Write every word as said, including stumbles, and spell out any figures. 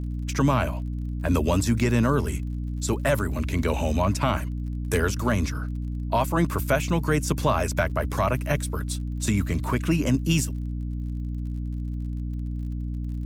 extra mile, and the ones who get in early so everyone can go home on time. There's Grainger, offering professional-grade supplies backed by product experts so you can quickly and easily